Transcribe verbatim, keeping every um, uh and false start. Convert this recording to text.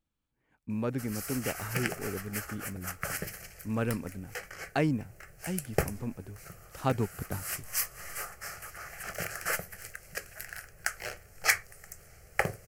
ꯃꯗꯨꯒꯤ ꯃꯇꯨꯡꯗ ꯑꯍꯜ ꯑꯣꯏꯔꯕ ꯅꯨꯄꯤ ꯑꯃ ꯂꯥꯛꯈꯤ, ꯃꯔꯝ ꯑꯗꯨꯅ ꯑꯩꯅ ꯑꯩꯒꯤ ꯐꯝꯐꯝ ꯑꯗꯨ ꯊꯥꯗꯣꯛꯄ ꯇꯥꯈꯤ꯫